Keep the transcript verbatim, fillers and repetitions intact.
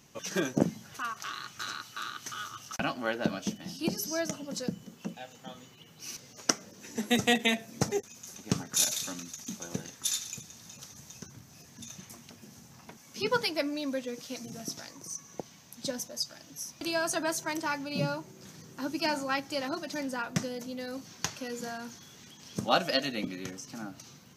I don't wear that much pants. He just wears a whole bunch of... Abercrombie. I get my crap from toilet. People think that me and Bridger can't be best friends. Just best friends. Video, it's our best friend tag video. I hope you guys liked it. I hope it turns out good, you know, because, uh... a lot of editing to do. It's kind of...